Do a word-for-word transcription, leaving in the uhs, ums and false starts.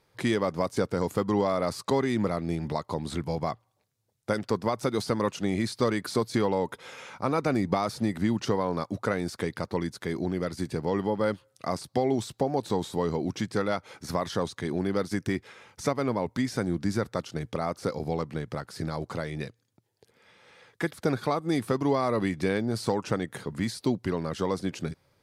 Kyjeva dvadsiateho februára skorým ranným vlakom z Lvova. Tento dvadsaťosemročný historik, sociológ a nadaný básnik vyučoval na Ukrajinskej katolíckej univerzite vo Lvove a spolu s pomocou svojho učiteľa z Varšavskej univerzity sa venoval písaniu dizertačnej práce o volebnej praxi na Ukrajine. Keď v ten chladný februárový deň Solčanik vystúpil na železničnej